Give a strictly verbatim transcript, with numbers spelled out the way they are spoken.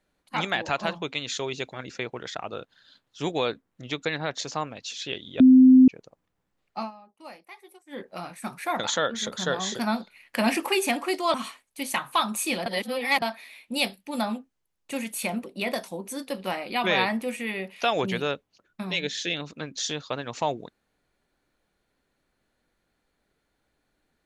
你买它，它会给你收一些管理费或者啥的。如果你就跟着它的持仓买，其实也一样，觉得。呃，对，但是就是呃省事儿吧，省事儿，就是可能可能可能是亏钱亏多了，就想放弃了。所以人家的你也不能就是钱也得投资，对不对？要不然就是。但我觉得那个适应那适合那种放五。